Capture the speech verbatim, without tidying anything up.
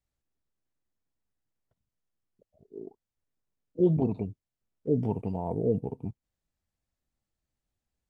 O vurdum. O vurdum abi, o vurdum.